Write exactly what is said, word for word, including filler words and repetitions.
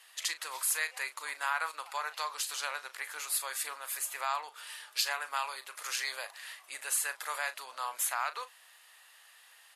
čitavog sveta i koji naravno, pored toga što žele da prikažu svoj film na festivalu, žele malo i da prožive i da se provedu u Novom Sadu.